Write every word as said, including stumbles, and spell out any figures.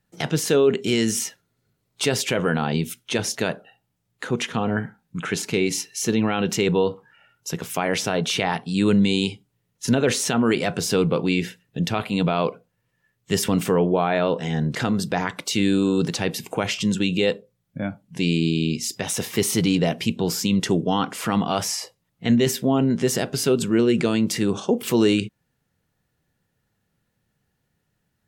episode is just Trevor and I. You've just got Coach Connor and Chris Case sitting around a table. It's like a fireside chat, you and me. It's another summary episode, but we've been talking about this one for a while and comes back to the types of questions we get, yeah, the specificity that people seem to want from us. And this one, this episode's really going to hopefully